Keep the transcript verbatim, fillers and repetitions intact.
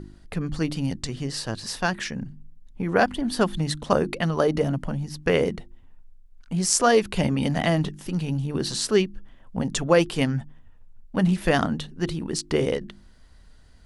Completing it to his satisfaction, he wrapped himself in his cloak and lay down upon his bed. His slave came in and, thinking he was asleep, went to wake him, when he found that he was dead.